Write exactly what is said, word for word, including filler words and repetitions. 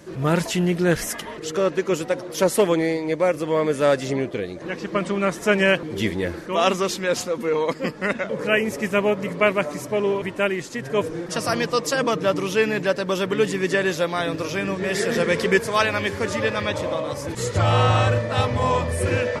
Marcin Niglewski. Szkoda tylko, że tak czasowo nie, nie bardzo, bo mamy za dziesięć minut trening. Jak się pan czuł na scenie? Dziwnie. Bardzo śmieszne było. Ukraiński zawodnik w barwach Krispolu Witalij Szczytkow. Czasami to trzeba dla drużyny, dlatego żeby ludzie wiedzieli, że mają drużynę w mieście, żeby kibicowali nam i chodzili na mecze do nas. Czarna mocy.